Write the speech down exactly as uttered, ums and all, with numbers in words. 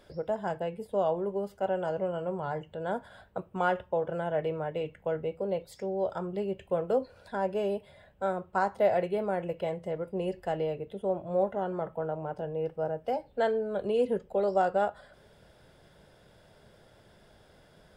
ಬಿಟ್ಟು ಹಾಗಾಗಿ ಸೊ ಅವಳಿಗೋಸ್ಕರನಾದರೂ ನಾನು ಮಾಲ್ಟನ್ನ ಮಾಲ್ಟ್ ಪೌಡ್ರನ್ನ ರೆಡಿ ಮಾಡಿ ಇಟ್ಕೊಳ್ಬೇಕು. ನೆಕ್ಸ್ಟು ಅಂಬ್ಲಿಗೆ ಇಟ್ಕೊಂಡು ಹಾಗೆ ಪಾತ್ರೆ ಅಡುಗೆ ಮಾಡಲಿಕ್ಕೆ ಅಂತ ಹೇಳ್ಬಿಟ್ಟು ನೀರು ಖಾಲಿಯಾಗಿತ್ತು. ಸೊ ಮೋಟ್ರ್ ಆನ್ ಮಾಡ್ಕೊಂಡಾಗ ಮಾತ್ರ ನೀರು ಬರುತ್ತೆ. ನಾನು ನೀರು ಹಿಡ್ಕೊಳ್ಳುವಾಗ